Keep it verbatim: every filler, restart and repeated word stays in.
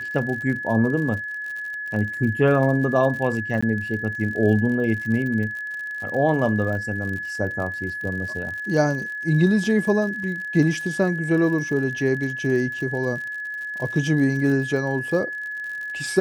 kitap okuyup anladın mı? Hani kültürel anlamda daha mı fazla kendime bir şey katayım? Olduğunla yetineyim mi? Yani o anlamda ben senden bir kişisel tavsiye istiyorum mesela. Yani İngilizceyi falan bir geliştirsen güzel olur. Şöyle C bir, C iki falan. Akıcı bir İngilizcen olsa kişisel